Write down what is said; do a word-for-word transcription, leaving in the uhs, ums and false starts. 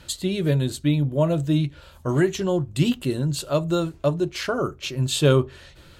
Stephen as being one of the original deacons of the of the church. And so